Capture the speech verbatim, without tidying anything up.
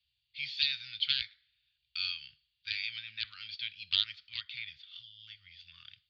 He says in the track um, that Eminem never understood Ebonics or Cadence. Hilarious line.